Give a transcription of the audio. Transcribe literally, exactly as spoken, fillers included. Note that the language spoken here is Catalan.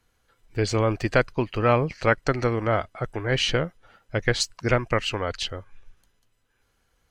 Des de l'entitat cultural tracten de donar a conèixer aquest gran personatge.